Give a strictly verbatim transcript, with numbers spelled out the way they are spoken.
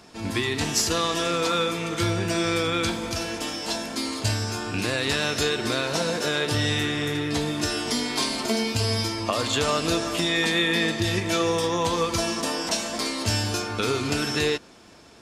Bir insan ömrünü neye vermeli? Harcanıp gidiyor ömürde.